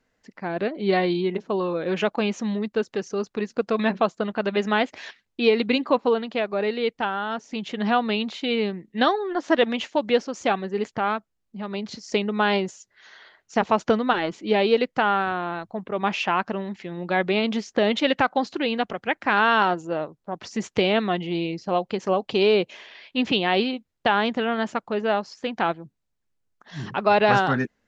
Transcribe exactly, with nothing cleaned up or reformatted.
esse cara. E aí ele falou, eu já conheço muitas pessoas, por isso que eu tô me afastando cada vez mais. E ele brincou falando que agora ele tá sentindo realmente, não necessariamente fobia social, mas ele está realmente sendo mais, se afastando mais. E aí ele tá, comprou uma chácara, um, enfim, um lugar bem distante, e ele tá construindo a própria casa, o próprio sistema de sei lá o que, sei lá o que. Enfim, aí tá entrando nessa coisa sustentável. Hum. Mas Agora, por,